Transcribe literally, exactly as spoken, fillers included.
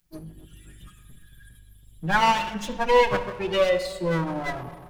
No, non ci credo proprio adesso.